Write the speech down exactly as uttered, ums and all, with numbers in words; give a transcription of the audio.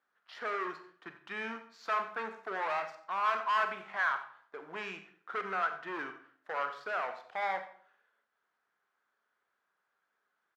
chose to do something for us on our behalf that we could not do for ourselves. Paul